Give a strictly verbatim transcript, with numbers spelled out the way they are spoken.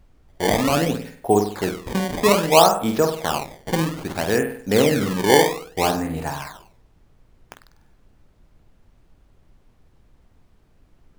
원어는 곧 그 풍수형과 이적형, 풍부사를 내 눈으로 보았느니라.